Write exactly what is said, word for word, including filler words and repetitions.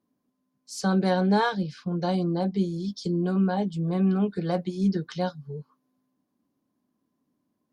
Saint Bernard y fonda une abbaye qu'il nomma du même nom que l'abbaye de Clairvaux.